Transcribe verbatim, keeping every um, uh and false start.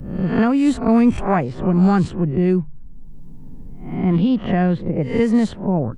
No use going twice when once would do. And he chose to get business forward.